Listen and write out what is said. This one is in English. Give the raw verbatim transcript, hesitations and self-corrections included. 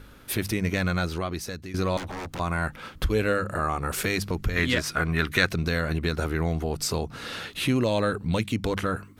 fifteen again, and as Robbie said, these will all go up on our Twitter or on our Facebook pages, yeah. and you'll get them there and you'll be able to have your own votes. So Hugh Lawler, Mikey Butler,